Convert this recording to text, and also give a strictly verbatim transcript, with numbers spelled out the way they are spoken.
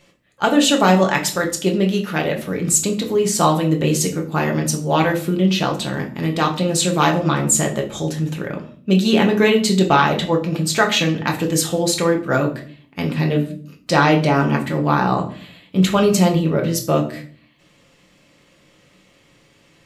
Other survival experts give McGee credit for instinctively solving the basic requirements of water, food, and shelter, and adopting a survival mindset that pulled him through. McGee emigrated to Dubai to work in construction after this whole story broke and kind of died down after a while. In twenty ten, he wrote his book,